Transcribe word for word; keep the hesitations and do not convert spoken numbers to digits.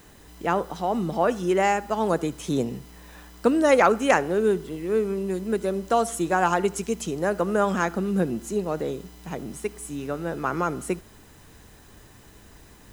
有可唔可以咧幫我哋填？咁咧有啲人咪咁多時間啦，你自己填啦咁樣嚇，咁佢唔知我哋係唔識字咁樣，慢慢唔識。